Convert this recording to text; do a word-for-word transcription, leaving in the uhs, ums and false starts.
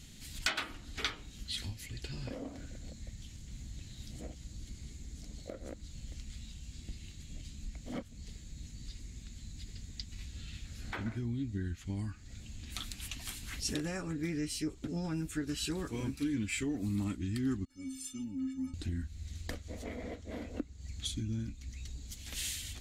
It's awfully tight. Didn't go in very far. So that would be the short one for the short well, one. Well, I'm thinking the short one might be here because the cylinder's right there. See that?